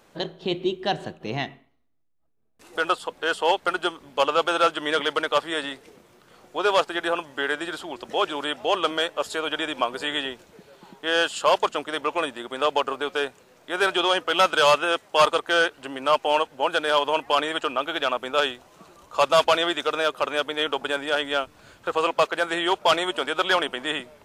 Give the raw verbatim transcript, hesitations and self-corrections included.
खेती कर सकते हैं। ਪਿੰਡ ਇਹ ਸੌ ਪਿੰਡ ਬਲਦਾ ਦੇ ਨਾਲ ਜ਼ਮੀਨ ਅਗਲੇ ਬੰਨੇ ਕਾਫੀ ਹੈ ਜੀ, ਉਹਦੇ ਵਾਸਤੇ ਜਿਹੜੀ ਸਾਨੂੰ ਬੇੜੇ ਦੀ ਜਿਹੜੀ ਸਹੂਲਤ ਬਹੁਤ ਜ਼ਰੂਰੀ, ਬਹੁਤ ਲੰਮੇ ਅਰਸੇ ਤੋਂ ਜਿਹੜੀ ਇਹਦੀ ਮੰਗ ਸੀਗੀ ਜੀ। ਇਹ ਸ਼ਾਹਪੁਰ ਚੌਂਕੀ ਦੇ ਬਿਲਕੁਲ ਨਜ਼ਦੀਕ ਪੈਂਦਾ ਬਾਰਡਰ ਦੇ ਉੱਤੇ। ਇਹਦੇ ਨਾਲ ਜਦੋਂ ਅਸੀਂ ਪਹਿਲਾਂ ਦਰਿਆ ਦੇ ਪਾਰ ਕਰਕੇ ਜ਼ਮੀਨਾਂ ਪਾਉਣ ਪਹੁੰਚ ਜਾਂਦੇ ਹਾਂ, ਉਦੋਂ ਹੁਣ ਪਾਣੀ ਦੇ ਵਿੱਚੋਂ ਲੰਘ ਕੇ ਜਾਣਾ ਪੈਂਦਾ ਸੀ। ਖਾਦਾਂ ਪਾਣੀਆਂ ਵੀ ਨਿਕਲਦੀਆਂ ਖੜਨੀਆਂ ਪੈਂਦੀਆਂ, ਡੁੱਬ ਜਾਂਦੀਆਂ ਸੀਗੀਆਂ, ਫਿਰ ਫਸਲ ਪੱਕ ਜਾਂਦੀ ਸੀ, ਉਹ ਪਾਣੀ ਵਿੱਚੋਂ ਦੀ ਇੱਧਰ ਲਿਆਉਣੀ ਪੈਂਦੀ ਸੀ।